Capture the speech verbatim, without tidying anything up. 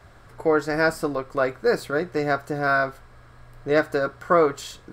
of course, it has to look like this, right? They have to have, they have to approach